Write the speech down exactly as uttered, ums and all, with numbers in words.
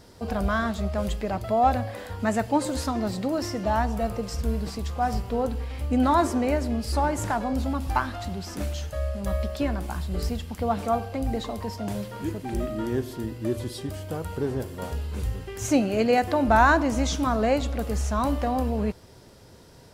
Outra margem, então, de Pirapora, mas a construção das duas cidades deve ter destruído o sítio quase todo e nós mesmos só escavamos uma parte do sítio, uma pequena parte do sítio, porque o arqueólogo tem que deixar o testemunho para o futuro. E, e, esse, e esse sítio está preservado? Sim, ele é tombado, existe uma lei de proteção, então o